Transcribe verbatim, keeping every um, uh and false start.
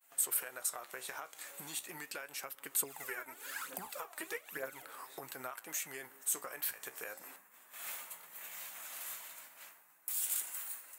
sofern das Rad welche hat, nicht in Mitleidenschaft gezogen werden, gut abgedeckt werden und nach dem Schmieren sogar entfettet werden.